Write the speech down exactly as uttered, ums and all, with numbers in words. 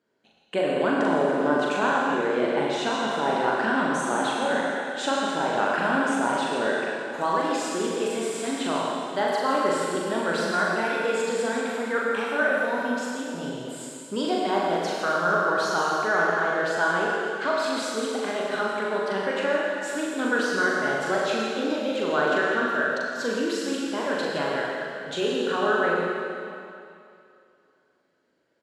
Get a one dollar per month trial period at shopify.com slash work. Shopify.com slash work. Quality sleep is essential. That's why the Sleep Number Smart Bed is designed for your ever-evolving sleep needs. Need a bed that's firmer or softer on either side? Helps you sleep at a comfortable temperature? Sleep Number Smart Beds let you individualize your comfort, so you sleep better together. J D Power Rating.